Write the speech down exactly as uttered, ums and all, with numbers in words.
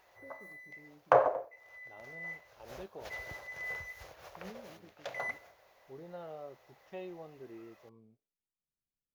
나는 안 될 것 같아. 음, 안 될 것 같아. 우리나라 국회의원들이 좀